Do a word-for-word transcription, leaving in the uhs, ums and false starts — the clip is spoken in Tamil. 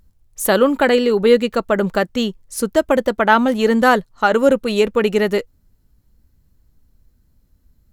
சலூன் கடையில் உபயோகிக்கப்படும் கத்தி சுத்தப்படுத்தப்படாமல் இருந்தால் அருவருப்பு ஏற்படுகிறது.